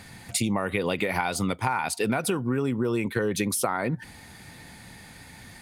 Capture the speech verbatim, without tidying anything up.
T market like it has in the past. And that's a really, really encouraging sign.